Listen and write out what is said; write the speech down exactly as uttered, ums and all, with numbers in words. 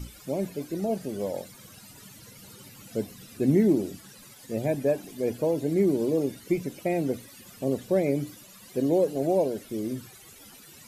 Why take the motazole? But the mule, they had that, they called it a mule, a little piece of canvas on a frame that lowered in the water, see?